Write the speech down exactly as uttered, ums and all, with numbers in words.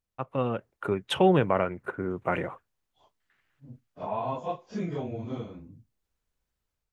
아까 그 처음에 말한 그 말이야. 나 같은 경우는